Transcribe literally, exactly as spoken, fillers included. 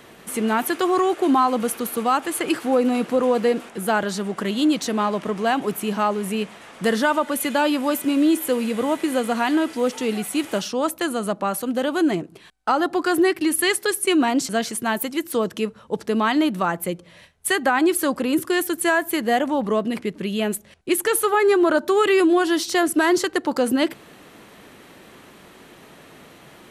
сімнадцятого року мало би стосуватися і хвойної породи. Зараз же в Україні чимало проблем у цій галузі. Держава посідає восьме місце у Європі за загальною площею лісів та шосте за запасом деревини. Але показник лісистості менш за шістнадцять відсотків, оптимальний – двадцять відсотків. Це дані Всеукраїнської асоціації деревообробних підприємств. І скасування мораторію може ще зменшити показник.